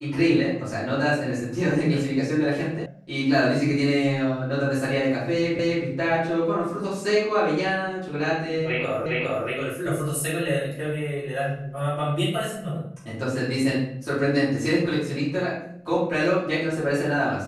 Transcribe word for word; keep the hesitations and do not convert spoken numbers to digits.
increíble, o sea, notas en el sentido de clasificación de la gente. Y claro, dice que tiene oh, notas de salida de café, pistacho, bueno, frutos secos, avellana, chocolate. Rico, rico, rico. El- Los frutos secos le- creo que le dan, van van bien para esas notas. Entonces dicen, sorprendente, si eres coleccionista, cómpralo ya que no se parece a nada más.